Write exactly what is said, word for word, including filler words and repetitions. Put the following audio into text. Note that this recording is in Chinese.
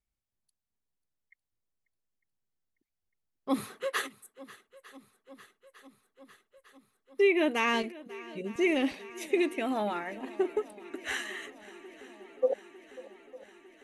这个答案，这个这个挺好玩儿的。